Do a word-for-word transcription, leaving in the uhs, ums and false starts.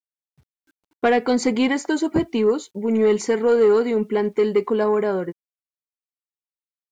Para conseguir estos objetivos, Buñuel se rodeó de un plantel de colaboradores.